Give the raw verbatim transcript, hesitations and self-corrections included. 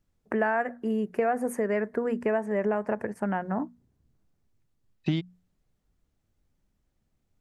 hablar y qué vas a ceder tú y qué va a ceder la otra persona, ¿no? Sí,